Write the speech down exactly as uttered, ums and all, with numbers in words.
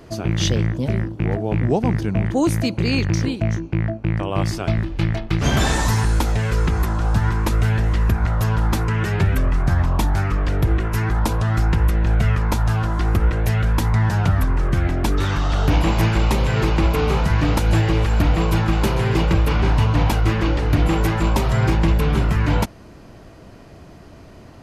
Šetnja. U ovom, u ovom trenutku. Pusti priču. Talasaj.